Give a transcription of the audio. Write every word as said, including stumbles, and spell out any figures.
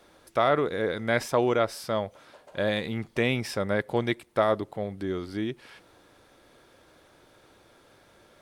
estar é, nessa oração é, intensa, né, conectado com Deus. E